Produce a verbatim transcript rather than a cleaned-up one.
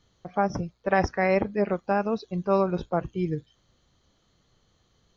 Fase, tras caer derrotados en todos los partidos.